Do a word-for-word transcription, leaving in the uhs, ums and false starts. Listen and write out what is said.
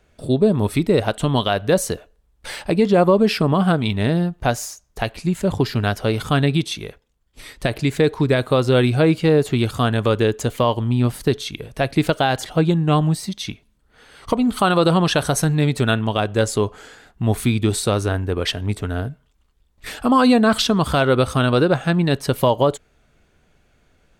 خوبه، مفیده، حتی مقدسه. اگه جواب شما هم اینه، پس تکلیف خشونت‌های خانگی چیه؟ تکلیف کودک آزاری هایی که توی خانواده اتفاق میفته چیه؟ تکلیف قتل های ناموسی چی؟ خب این خانواده ها مشخصا نمیتونن مقدس و مفید و سازنده باشن، میتونن؟ اما آیا نقش مخرب خانواده به همین اتفاقات